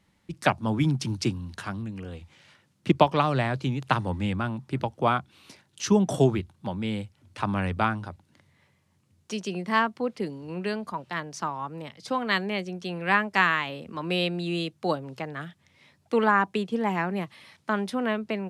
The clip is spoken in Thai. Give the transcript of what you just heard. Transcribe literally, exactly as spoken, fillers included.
ที่กลับมาวิ่งจริงๆครั้งหนึ่งเลยพี่ป๊อกเล่าแล้วทีนี้ตามหมอเมย์มั่งพี่ป๊อกว่าช่วงโควิดหมอเมย์ทำอะไรบ้างครับจริงๆถ้าพูดถึงเรื่องของการซ้อมเนี่ยช่วงนั้นเนี่ยจริงๆร่างกายหมอเมย์มีป่วยเหมือนกันนะตุลาปีที่แล้วเนี่ยตอนช่วงนั้นเป็น